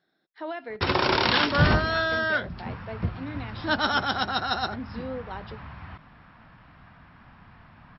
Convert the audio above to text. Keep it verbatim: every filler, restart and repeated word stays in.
However, this has not been verified by the International Commission on Zoological